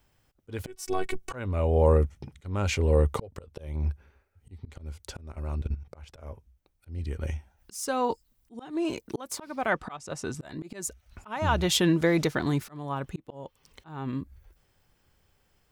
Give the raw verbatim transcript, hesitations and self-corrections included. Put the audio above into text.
But if it's like a promo or a commercial or a corporate thing, you can kind of turn that around and bash that out immediately. So let me let's talk about our processes then, because I audition very differently from a lot of people. Um,